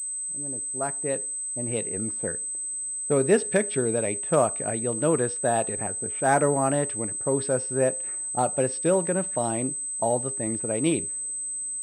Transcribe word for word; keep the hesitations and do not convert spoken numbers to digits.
I'm going to select it and hit insert. So this picture that I took, uh, you'll notice that it has the shadow on it when it processes it, uh, but it's still going to find all the things that I need.